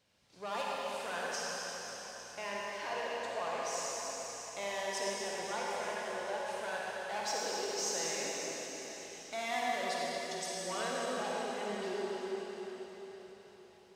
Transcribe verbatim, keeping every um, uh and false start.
right front and cut it twice. And so you have the right front and the left front absolutely the same. And there's just one button and loop.